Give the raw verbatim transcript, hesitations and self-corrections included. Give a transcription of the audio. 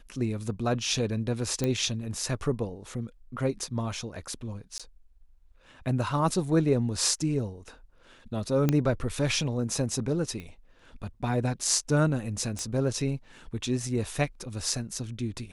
of the bloodshed and devastation inseparable from great martial exploits. And the heart of William was steeled, not only by professional insensibility, but by that sterner insensibility which is the effect of a sense of duty.